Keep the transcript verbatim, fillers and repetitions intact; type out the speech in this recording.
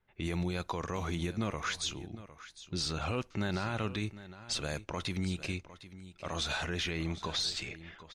Je mu jako rohy jednorožců. Zhltne národy, své protivníky, rozhryže jim kosti.